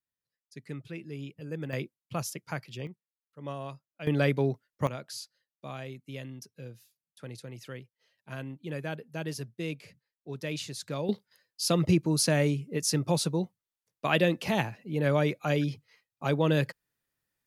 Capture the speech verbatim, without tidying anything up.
to completely eliminate plastic packaging from our own label products by the end of twenty twenty-three. And, you know, that that is a big, audacious goal. Some people say it's impossible, but I don't care. You know, I I I want to